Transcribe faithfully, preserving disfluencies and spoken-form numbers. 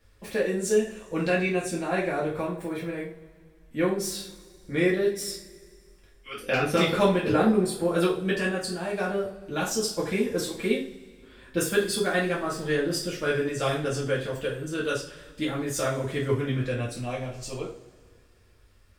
auf der Insel und dann die Nationalgarde kommt, wo ich mir denke, Jungs, Mädels, die kommen mit Landungsboot, also mit der Nationalgarde, lass es, okay, ist okay. Das finde ich sogar einigermaßen realistisch, weil wenn die sagen, da sind welche auf der Insel, dass die Amis sagen, okay, wir holen die mit der Nationalgarde zurück.